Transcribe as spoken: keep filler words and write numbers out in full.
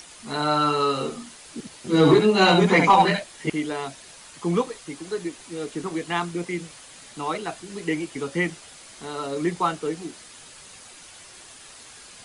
uh, Nguyễn Nguyễn Thành Phong đấy thì là cùng lúc ấy, thì cũng đã được uh, truyền thông Việt Nam đưa tin nói là cũng bị đề nghị kỷ luật thêm uh, liên quan tới vụ